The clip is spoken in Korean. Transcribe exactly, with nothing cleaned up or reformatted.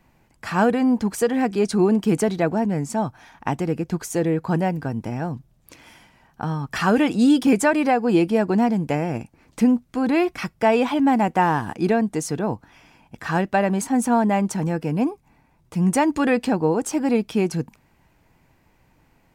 가을은 독서를 하기에 좋은 계절이라고 하면서 아들에게 독서를 권한 건데요. 어, 가을을 이 계절이라고 얘기하곤 하는데 등불을 가까이 할 만하다 이런 뜻으로 가을바람이 선선한 저녁에는 등잔불을 켜고 책을 읽기에 좋